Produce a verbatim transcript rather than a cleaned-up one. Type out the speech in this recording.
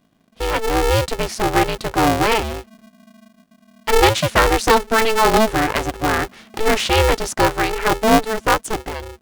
He had no need to be so ready to go away. And then she found herself burning all over, as it were, in her shame at discovering how bold her thoughts had been.